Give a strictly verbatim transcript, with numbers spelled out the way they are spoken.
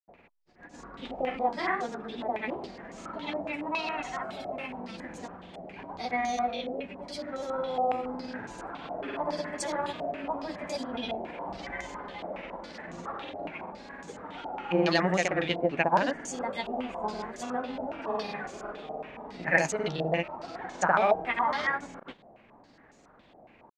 La musica che è tutta sì, la grazie mille. Ciao.